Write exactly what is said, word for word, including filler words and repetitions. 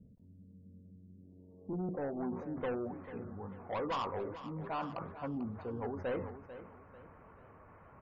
邊個會知道屯門海華路邊間雲吞麵最好食？